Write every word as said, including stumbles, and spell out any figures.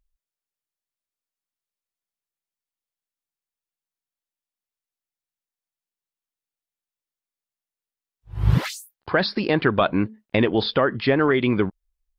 Press the Enter button and it will start generating the